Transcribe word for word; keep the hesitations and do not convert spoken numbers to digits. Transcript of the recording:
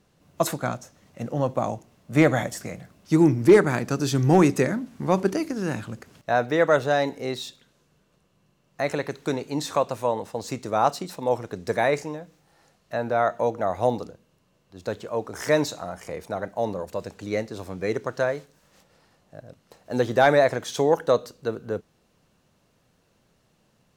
advocaat en onderbouw weerbaarheidstrainer. Jeroen, weerbaarheid, dat is een mooie term. Maar wat betekent het eigenlijk? Ja, weerbaar zijn is eigenlijk het kunnen inschatten van, van situaties, van mogelijke dreigingen en daar ook naar handelen. Dus dat je ook een grens aangeeft naar een ander, of dat een cliënt is of een wederpartij. Uh, en dat je daarmee eigenlijk zorgt dat de, de